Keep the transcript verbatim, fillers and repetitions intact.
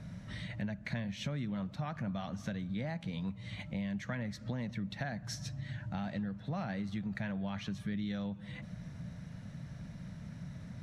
and I kind of show you what I'm talking about instead of yakking and trying to explain it through text uh, and replies, you can kind of watch this video